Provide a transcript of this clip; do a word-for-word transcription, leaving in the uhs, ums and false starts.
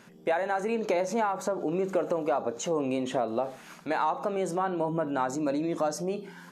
प्यारे नाज़रीन, कैसे हैं आप सब? उम्मीद करता हूं कि आप अच्छे होंगे इंशाअल्लाह। मैं आपका मेज़बान मोहम्मद नाज़िम अलीमी क़ासिमी